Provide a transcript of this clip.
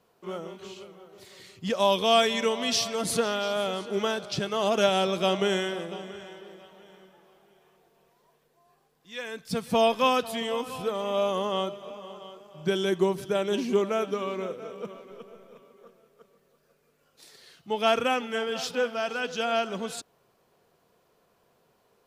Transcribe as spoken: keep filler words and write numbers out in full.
یه آقایی رو میشناسم اومد کنار القمه، یه اتفاقاتی افتاد دل گفتنشو نداره. مقرم نوشته و رجل حسین